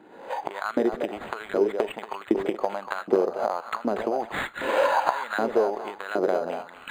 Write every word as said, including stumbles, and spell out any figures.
je americký historik a úspešný politický komentátor Thomas Woods a jej názov je veľavrávny.